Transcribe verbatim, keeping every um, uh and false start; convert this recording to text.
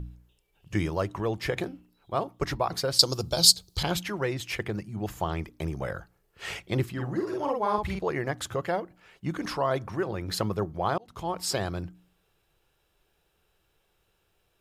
Do you like grilled chicken? Well, ButcherBox has some of the best pasture-raised chicken that you will find anywhere. And if you really want to wow people at your next cookout, you can try grilling some of their wild-caught salmon